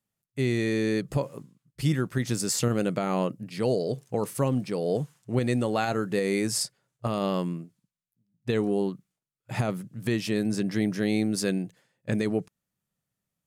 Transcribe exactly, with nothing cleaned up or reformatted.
it, Peter preaches a sermon about Joel, or from Joel, when in the latter days um, there will have visions and dream dreams, and and they will